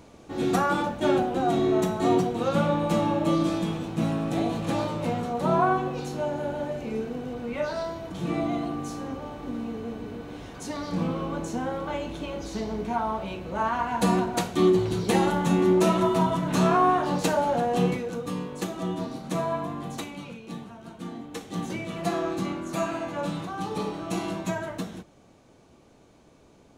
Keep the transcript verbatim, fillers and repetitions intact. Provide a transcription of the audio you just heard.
เขาอีกแล้วยังมองหาเธออยู่ทุกครั้งที่ผ่านที่เราที่เธอกับเขาคู่กัน